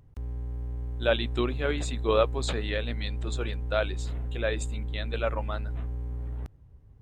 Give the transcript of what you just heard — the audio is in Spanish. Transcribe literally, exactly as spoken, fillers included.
La liturgia visigoda poseía elementos orientales, que la distinguían de la romana.